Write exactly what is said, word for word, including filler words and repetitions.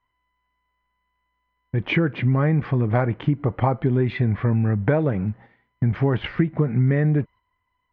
The Church, mindful of how to keep a population from rebelling, enforced frequent mandatory